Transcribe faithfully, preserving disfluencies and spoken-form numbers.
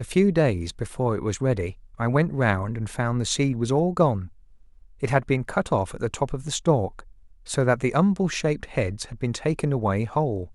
A few days before it was ready, I went round and found the seed was all gone. It had been cut off at the top of the stalk, so that the umbel-shaped heads had been taken away whole.